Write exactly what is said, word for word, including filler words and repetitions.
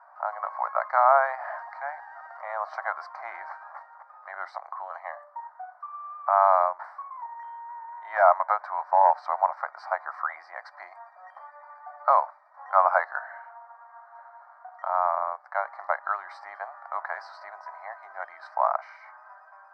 I'm gonna avoid that guy. Okay, and let's check out this cave. Maybe there's something cool in here. Um, yeah, I'm about to evolve, so I want to fight this hiker for easy X P. Oh, not a hiker. Uh, the guy that came by earlier, Steven. Okay, so Steven's in here. He knew how to use Flash.